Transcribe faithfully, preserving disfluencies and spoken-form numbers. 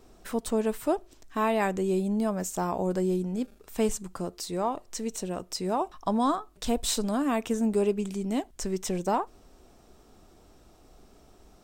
Fotoğrafı her yerde yayınlıyor, mesela orada yayınlayıp Facebook'a atıyor, Twitter'a atıyor. Ama caption'ı herkesin görebildiğini Twitter'da